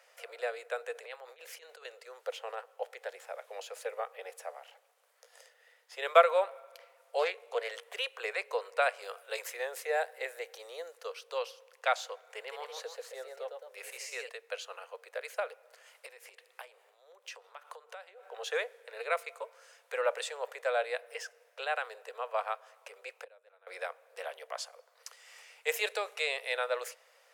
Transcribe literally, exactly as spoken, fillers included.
cien mil habitantes, teníamos mil ciento veintiuna personas hospitalizadas, como se observa en esta barra. Sin embargo, hoy, con el triple de contagio, la incidencia es de quinientos dos casos, tenemos setecientos diecisiete personas hospitalizadas. Es decir, hay muchos más contagios, como se ve en el gráfico, pero la presión hospitalaria es claramente más baja que en vísperas de la Navidad del año pasado. Es cierto que en Andalucía